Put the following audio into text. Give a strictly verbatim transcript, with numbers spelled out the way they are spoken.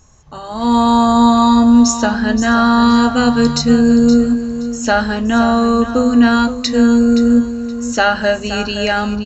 Om Sahana Vavatu Sahano Bhunaktu Sahaviryam